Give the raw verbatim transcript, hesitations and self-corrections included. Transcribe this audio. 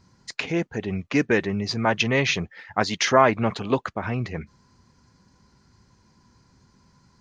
He capered and gibbered in his imagination as he tried not to look behind him.